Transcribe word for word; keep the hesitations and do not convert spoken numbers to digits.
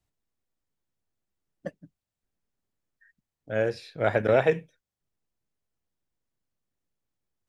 ماشي، واحد واحد.